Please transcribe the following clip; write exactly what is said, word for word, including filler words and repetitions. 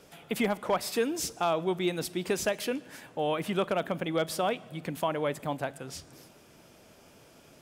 If you have questions, uh, we'll be in the speakers section. Or if you look at our company website, you can find a way to contact us.